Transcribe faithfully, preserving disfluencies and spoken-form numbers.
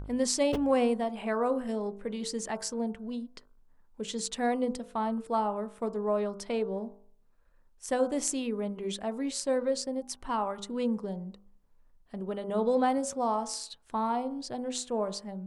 in the same way that Harrow Hill produces excellent wheat, which is turned into fine flour for the royal table, so the sea renders every service in its power to England, and when a nobleman is lost, finds and restores him.